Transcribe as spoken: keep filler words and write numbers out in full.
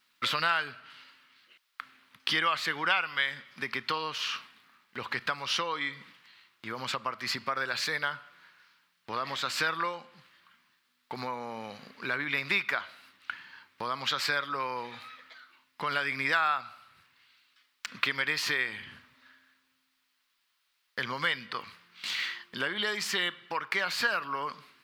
personal, quiero asegurarme de que todos los que estamos hoy y vamos a participar de la cena, podamos hacerlo como la Biblia indica, podamos hacerlo con la dignidad que merece el momento. La Biblia dice por qué hacerlo,